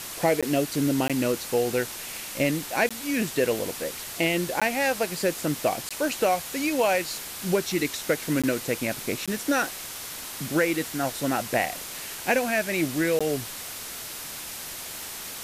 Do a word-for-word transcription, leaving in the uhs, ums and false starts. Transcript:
private notes in the My Notes folder, and I've used it a little bit. And I have, like I said, some thoughts. First off, the U I is what you'd expect from a note-taking application. It's not great, it's also not bad. I don't have any real